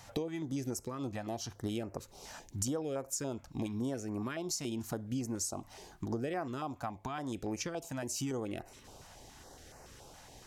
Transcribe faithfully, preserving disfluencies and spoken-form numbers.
Готовим бизнес-планы для наших клиентов. Делаю акцент, мы не занимаемся инфобизнесом. Благодаря нам компании получают финансирование.